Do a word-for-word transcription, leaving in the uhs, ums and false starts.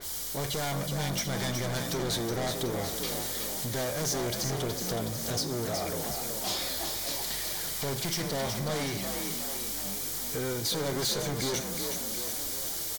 Atyám, ments meg engem ettől az órától, de ezért nyitottam ez óráról. Vagy kicsit a mai ö, szövegösszefüggés